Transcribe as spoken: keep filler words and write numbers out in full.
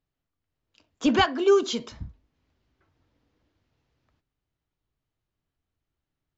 Тебя глючит.